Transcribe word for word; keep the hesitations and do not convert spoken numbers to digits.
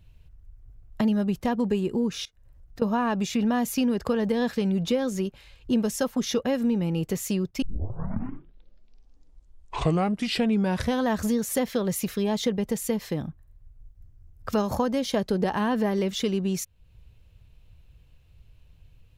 אני מביטה בו בייאוש, תוהה בשביל מה עשינו את כל הדרך לניו ג'רזי, אם בסוף הוא שואב ממני את הסיוטים. חלמתי שאני מאחר להחזיר ספר לספרייה של בית הספר. כבר חודש שהתודעה והלב שלי בישראל.